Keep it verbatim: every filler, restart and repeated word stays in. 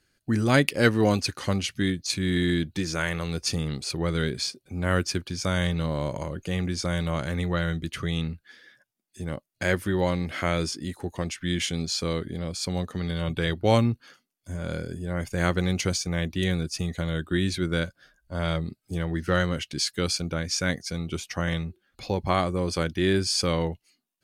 We like everyone to contribute to design on the team. So whether it's narrative design or, or game design or anywhere in between, you know, everyone has equal contributions. So, you know, someone coming in on day one, uh, you know, if they have an interesting idea and the team kind of agrees with it, um, you know, we very much discuss and dissect and just try and pull apart of those ideas. So